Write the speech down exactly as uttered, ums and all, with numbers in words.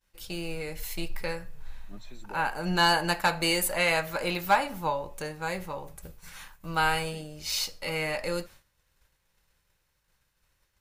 que fica a, na, na cabeça. É, ele vai e volta, vai e volta. Mas é, eu